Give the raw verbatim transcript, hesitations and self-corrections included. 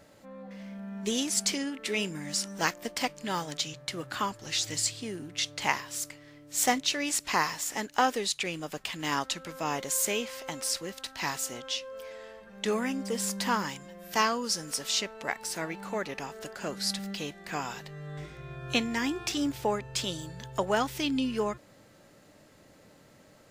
These two dreamers lacked the technology to accomplish this huge task. Centuries pass and others dream of a canal to provide a safe and swift passage. During this time, thousands of shipwrecks are recorded off the coast of Cape Cod. In nineteen fourteen, a wealthy New York